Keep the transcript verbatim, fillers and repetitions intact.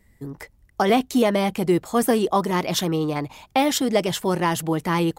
A legkiemelkedőbb hazai agráreseményen elsődleges forrásból tájékozódunk